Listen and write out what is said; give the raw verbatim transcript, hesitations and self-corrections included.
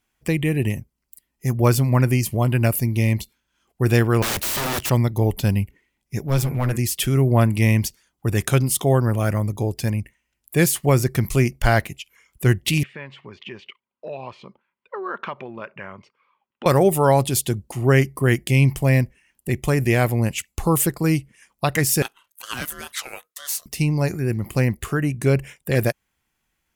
they did it in. It wasn't one of these one to nothing games where they relied so much on the goaltending. It wasn't one of these two to one games where they couldn't score and relied on the goaltending. This was a complete package. Their defense was just awesome. There were a couple letdowns, but overall, just a great, great game plan. They played the Avalanche perfectly. Like I said, the Avalanche are a decent team lately. They've been playing pretty good. They had that